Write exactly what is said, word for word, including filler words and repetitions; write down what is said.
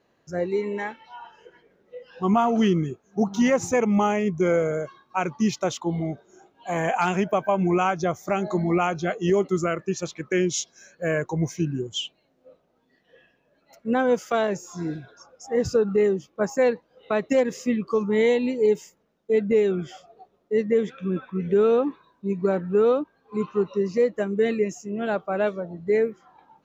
Zalina Maman Winnie, o que é ser mãe de artistas como eh, Henri Papa Mulaja, Franco Mulaja e outros artistas que tens eh, como filhos? Não é fácil, é só Deus. Para, ser, para ter filho como ele, é, é Deus. É Deus que me cuidou, me guardou, me protegeu, também lhe ensinou a palavra de Deus.